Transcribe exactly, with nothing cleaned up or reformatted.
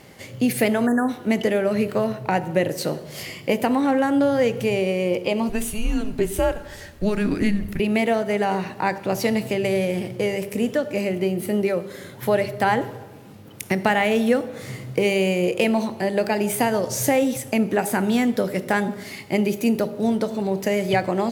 y fenómenos meteorológicos adversos. Estamos hablando de que hemos decidido empezar por el primero de las actuaciones que les he descrito, que es el de incendio forestal. Para ello eh, hemos localizado seis emplazamientos que están en distintos puntos, como ustedes ya conocen.